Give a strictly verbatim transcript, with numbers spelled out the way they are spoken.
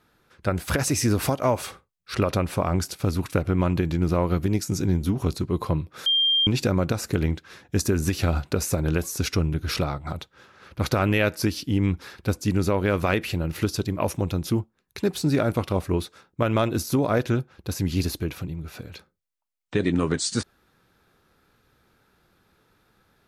Dann fresse ich sie sofort auf. Schlotternd vor Angst versucht Weppelmann, den Dinosaurier wenigstens in den Sucher zu bekommen. Nicht einmal das gelingt, ist er sicher, dass seine letzte Stunde geschlagen hat. Doch da nähert sich ihm das Dinosaurier-Weibchen und flüstert ihm aufmunternd zu: Knipsen Sie einfach drauf los. Mein Mann ist so eitel, dass ihm jedes Bild von ihm gefällt. Der Dino-Witz des